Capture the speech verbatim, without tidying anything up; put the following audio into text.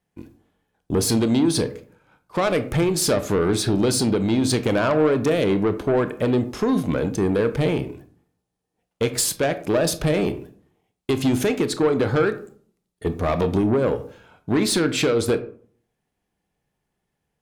Listen to music. Chronic pain sufferers who listen to music an hour a day report an improvement in their pain. Expect less pain. If you think it's going to hurt, it probably will. Research shows that